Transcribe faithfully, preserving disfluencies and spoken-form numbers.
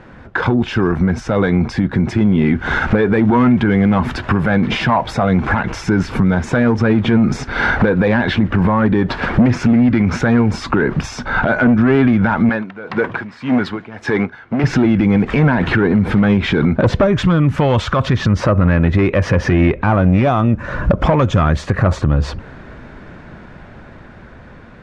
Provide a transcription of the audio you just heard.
culture of mis-selling to continue. They, they weren't doing enough to prevent sharp selling practices from their sales agents, that they actually provided misleading sales scripts, uh, and really that meant that, that consumers were getting misleading and inaccurate information. A spokesman for Scottish and Southern Energy, S S E, Alan Young, apologised to customers.